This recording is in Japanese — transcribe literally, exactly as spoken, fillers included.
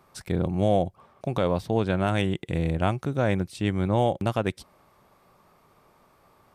ですけども、今回はそうじゃない、えー、ランク外のチームの中で